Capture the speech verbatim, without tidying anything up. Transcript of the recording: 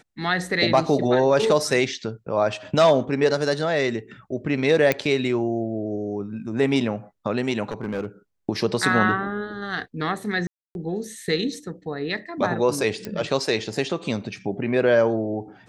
Mostra O eles de Bakugou, acho que é o Bakugou. sexto, eu acho. Não, o primeiro, na verdade, não é ele. O primeiro é aquele, o Lemillion. É o Lemillion que é o primeiro. O Shoto é o segundo. Ah, nossa, mas o Gol sexto, pô, aí acabaram Bakugou é o comigo. sexto. Acho que é o sexto, é o sexto ou quinto. Tipo, o primeiro é o